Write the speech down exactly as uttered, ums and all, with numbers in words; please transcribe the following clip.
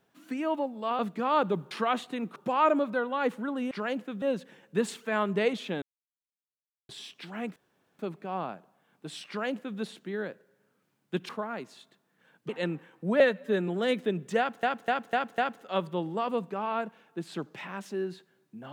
feel the love of God, the trust in bottom of their life, really strength of this, this foundation, the strength of God, the strength of the Spirit, the Christ, and width and length and depth, depth, depth, depth, depth of the love of God that surpasses knowledge.